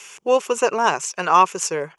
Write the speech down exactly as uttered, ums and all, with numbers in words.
Wolf was at last an officer,